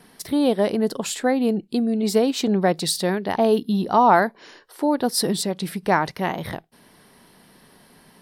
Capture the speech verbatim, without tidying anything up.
registreren in het Australian Immunisation Register, de A E R, voordat ze een certificaat krijgen.